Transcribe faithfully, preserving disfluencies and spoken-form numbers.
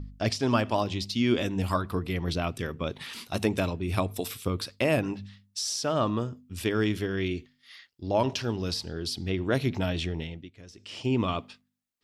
I extend my apologies to you and the hardcore gamers out there, but I think that'll be helpful for folks. And some very, very long-term listeners may recognize your name because it came up